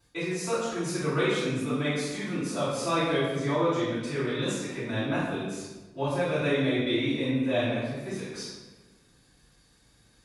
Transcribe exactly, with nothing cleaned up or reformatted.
It is such considerations that make students of psychophysiology materialistic in their methods, whatever they may be in their metaphysics.